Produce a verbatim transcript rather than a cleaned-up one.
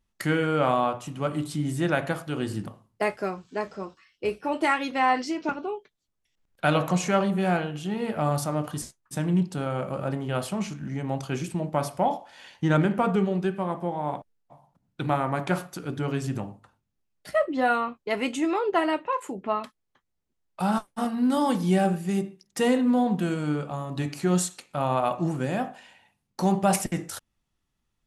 que euh, tu dois utiliser la carte de résident. D'accord, d'accord. Et quand tu es arrivé à Alger, pardon? Alors, quand je suis arrivé à Alger, euh, ça m'a pris cinq minutes euh, à l'immigration. Je lui ai montré juste mon passeport. Il n'a même pas demandé par rapport à ma, ma carte de résident. Très bien. Il y avait du monde à la P A F ou pas? Ah ah non, il y avait tellement de, euh, de kiosques euh, ouverts qu'on passait